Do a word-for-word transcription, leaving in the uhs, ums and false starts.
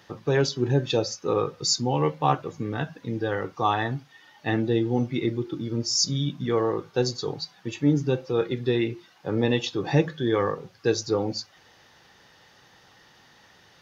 players would have just a, a smaller part of map in their client, and they won't be able to even see your test zones, which means that uh, if they uh, manage to hack to your test zones,